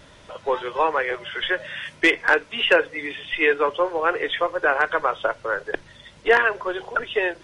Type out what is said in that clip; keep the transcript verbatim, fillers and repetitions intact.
خودروها هم اگر روش بشه به بیش از دویست و سی هزار تومان واقعا اتفاق در حق مصرف کننده. یه همکاری خوبی که